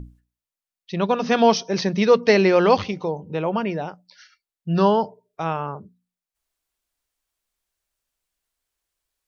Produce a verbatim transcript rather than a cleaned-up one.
Si no conocemos el sentido teleológico de la humanidad, no, uh,